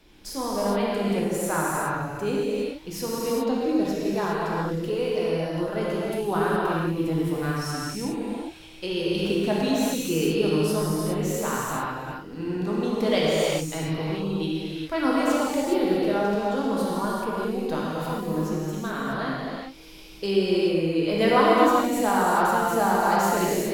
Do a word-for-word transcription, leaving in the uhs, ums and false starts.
Sono veramente interessata a te e sono venuta qui per spiegarti perché eh, vorrei che tu anche non mi telefonassi più e, e che capissi che io non sono interessata, mm, non mi interessi, ecco, quindi poi non riesco a capire perché l'altro giorno sono anche venuta, ma fanno una settimana, eh, e- ed ero anche senza, senza essere